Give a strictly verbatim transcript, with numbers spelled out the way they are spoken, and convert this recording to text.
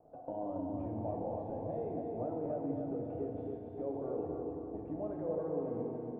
on June Harbaugh saying, hey, why don't we have these kids go early? If you want to go early,